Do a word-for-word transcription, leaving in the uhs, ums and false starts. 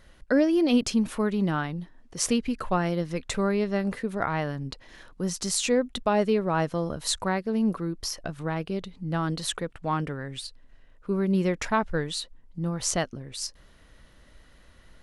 Early in eighteen forty-nine, the sleepy quiet of Victoria, Vancouver Island was disturbed by the arrival of scraggling groups of ragged, nondescript wanderers, who were neither trappers nor settlers.